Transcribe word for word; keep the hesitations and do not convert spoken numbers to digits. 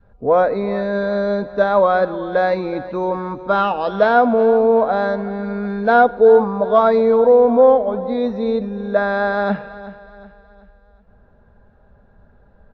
وإن توليتم فاعلموا أنكم غير معجز الله